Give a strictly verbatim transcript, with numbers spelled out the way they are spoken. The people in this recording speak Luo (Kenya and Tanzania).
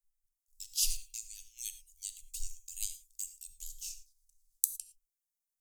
Achiel ewi ang'wen nyadi piero ariyo en abich.